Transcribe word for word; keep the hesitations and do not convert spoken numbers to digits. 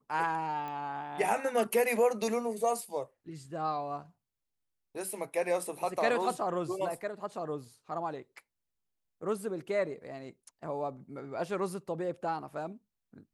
يا آه. عم مكاري برضو لونه اصفر. ماليش دعوه. لسه مكاري اصلا بس بتحط على الكاري ما بيتحطش الرز على الرز، لونه لا اصفر. الكاري ما بيتحطش على الرز، حرام عليك. رز بالكاري يعني، هو ما بيبقاش الرز الطبيعي بتاعنا، فاهم؟